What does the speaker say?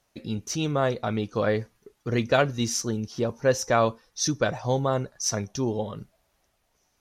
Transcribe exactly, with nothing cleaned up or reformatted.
Intimaj amikoj rigardis lin kiel preskaŭ superhoman sanktulon.